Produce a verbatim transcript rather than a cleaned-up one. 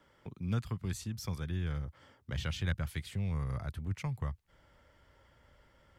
notre possible sans aller euh, bah, chercher la perfection euh, à tout bout de champ, quoi.